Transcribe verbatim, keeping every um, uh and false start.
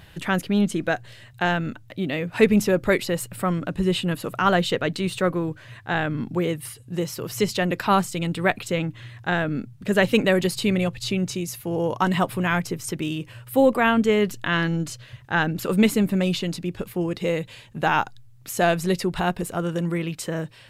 the trans community, but um, you know, hoping to approach this from a position of sort of allyship. I do struggle um, with this sort of cisgender casting and directing um, because I think there are just too many opportunities for unhelpful narratives to be foregrounded and um, sort of misinformation to be put forward here that serves little purpose other than really to